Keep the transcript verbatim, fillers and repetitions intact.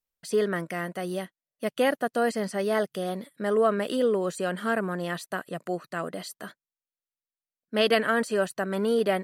silmänkääntäjiä, ja kerta toisensa jälkeen me luomme illuusion harmoniasta ja puhtaudesta. Meidän ansiostamme niiden,